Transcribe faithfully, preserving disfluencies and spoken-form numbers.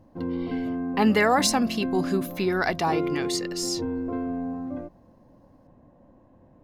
And there are some people who fear a diagnosis.